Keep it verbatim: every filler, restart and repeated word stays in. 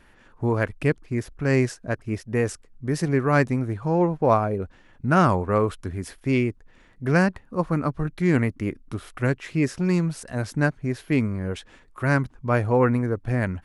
who had kept his place at his desk, busily writing the whole while, now rose to his feet, glad of an opportunity to stretch his limbs and snap his fingers, cramped by holding the pen,